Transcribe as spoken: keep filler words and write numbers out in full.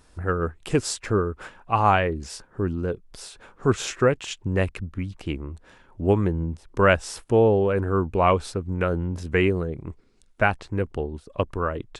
her, kissed her eyes, her lips, her stretched neck beating, woman's breasts full and her blouse of nun's veiling, fat nipples upright,